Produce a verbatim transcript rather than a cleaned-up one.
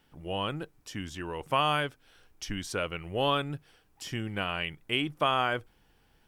one two zero five two seven one two nine eight five.